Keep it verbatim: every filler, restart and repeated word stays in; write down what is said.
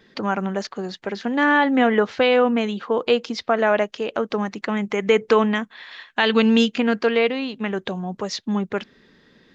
tomarnos las cosas personal, me habló feo, me dijo X palabra que automáticamente detona algo en mí que no tolero y me lo tomo pues muy personal.